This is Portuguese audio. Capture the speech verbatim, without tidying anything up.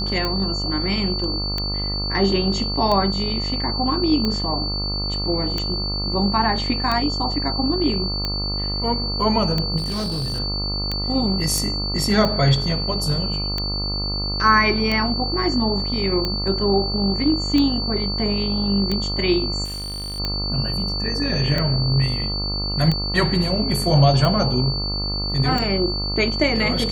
quer um relacionamento, a gente pode ficar como amigo só. Tipo, a gente não... vamos parar de ficar e só ficar como amigo. Ô, ô Amanda, me tem uma dúvida. Hum. Esse, esse rapaz tinha quantos anos? Ah, ele é um pouco mais novo que eu. Eu tô com vinte e cinco, ele tem vinte e três. Não, mas vinte e três é, já é um meio... Na minha opinião, um homem formado já maduro. Entendeu? É, tem que ter, né? Tem que